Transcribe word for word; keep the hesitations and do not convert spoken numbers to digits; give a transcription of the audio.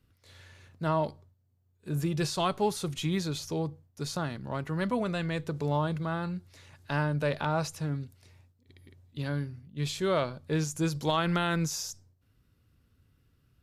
Now, the disciples of Jesus thought the same, right? Remember when they met the blind man and they asked him, you know, Yeshua, is this blind man's